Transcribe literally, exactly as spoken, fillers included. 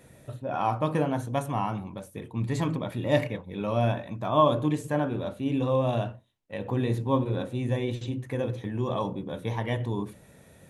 بس اعتقد انا س- بسمع عنهم، بس الكومبيتيشن بتبقى في الاخر، اللي هو انت اه طول السنه بيبقى فيه اللي هو آه، كل اسبوع بيبقى فيه زي شيت كده بتحلوه، او بيبقى فيه حاجات